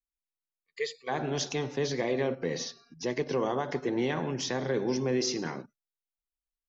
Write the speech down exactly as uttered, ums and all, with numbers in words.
Aquest plat no és que em fes gaire el pes, ja que trobava que tenia un cert regust medicinal.